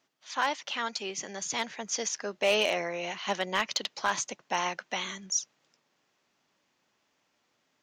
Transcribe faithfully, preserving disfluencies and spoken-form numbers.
Five counties in the San Francisco Bay Area have enacted plastic bag bans.